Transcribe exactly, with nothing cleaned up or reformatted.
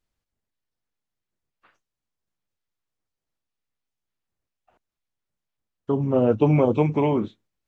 توم توم توم كروز.